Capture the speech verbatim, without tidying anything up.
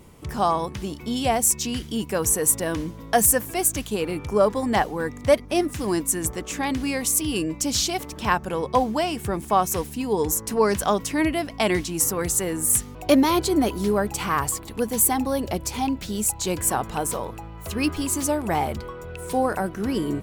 Call the E S G ecosystem, a sophisticated global network that influences the trend we are seeing to shift capital away from fossil fuels towards alternative energy sources. Imagine that you are tasked with assembling a ten-piece jigsaw puzzle. Three pieces are red, four are green,